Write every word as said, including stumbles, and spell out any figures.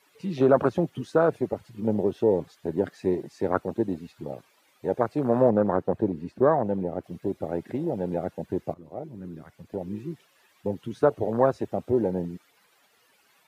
Si, j'ai l'impression que tout ça fait partie du même ressort, c'est-à-dire que c'est, c'est raconter des histoires. Et à partir du moment où on aime raconter les histoires, on aime les raconter par écrit, on aime les raconter par l'oral, on aime les raconter en musique. Donc tout ça, pour moi, c'est un peu la même.